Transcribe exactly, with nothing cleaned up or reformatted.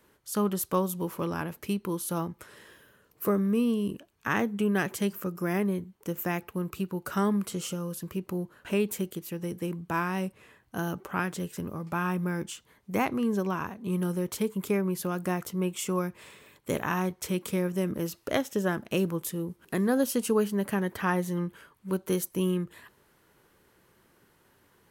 so disposable for a lot of people. So for me, I do not take for granted the fact when people come to shows and people pay tickets or they, they buy uh, projects and or buy merch. That means a lot. You know, they're taking care of me. So I got to make sure that I take care of them as best as I'm able to. Another situation that kind of ties in with this theme,